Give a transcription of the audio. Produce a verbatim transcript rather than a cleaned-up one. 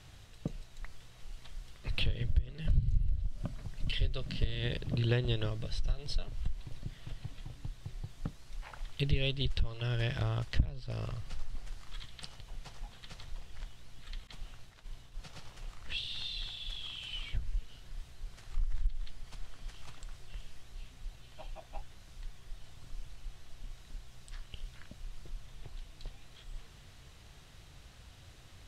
Ok, bene, credo che di legno ne ho abbastanza e direi di tornare a casa.